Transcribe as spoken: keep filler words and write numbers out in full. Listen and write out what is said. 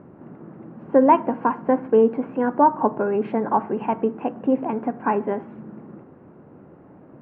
Select the fastest way to Singapore Corporation of Rehabilitative Enterprises.